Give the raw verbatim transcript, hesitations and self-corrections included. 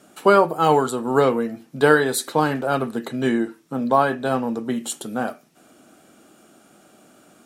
Twelve hours of rowing, Darius climbed out of the canoe and lied down on the beach to nap.